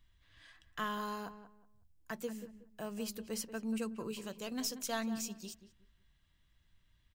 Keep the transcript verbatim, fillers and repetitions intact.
A, a ty výstupy se pak můžou používat jak na sociálních sítích,